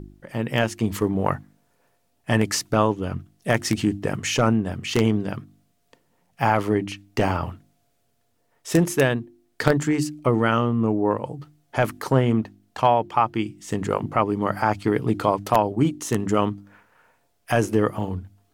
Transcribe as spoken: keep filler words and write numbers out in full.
and asking for more, and expel them, execute them, shun them, shame them. Average down. Since then, countries around the world have claimed tall poppy syndrome, probably more accurately called tall wheat syndrome, as their own.